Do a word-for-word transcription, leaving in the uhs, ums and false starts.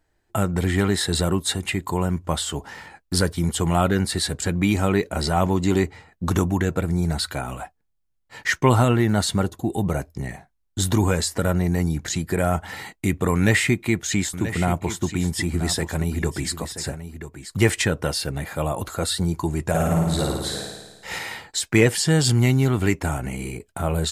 a drželi se za ruce či kolem pasu, zatímco mládenci se předbíhali a závodili, kdo bude první na skále. Šplhali na smrtku obratně. Z druhé strany není příkrá i pro nešiky přístupná postupíncích vysekaných do pískovce. Děvčata se nechala od chasníku vytáhnout za ruce. Zpěv se změnil v litánii, ale